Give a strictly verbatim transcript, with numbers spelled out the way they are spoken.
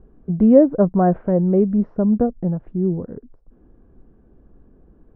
Ideas of my friend may be summed up in a few words.